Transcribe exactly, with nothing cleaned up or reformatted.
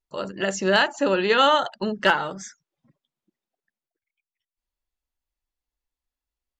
O- La ciudad se volvió un caos.